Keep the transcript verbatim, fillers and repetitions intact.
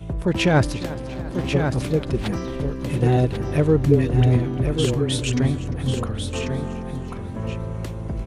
for chastity, for chastity afflicted him. It had ever been between ever source of strength and courage.